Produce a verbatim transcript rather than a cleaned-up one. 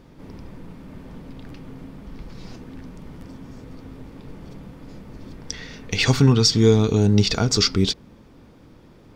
Ich hoffe nur, dass wir äh, nicht allzu spät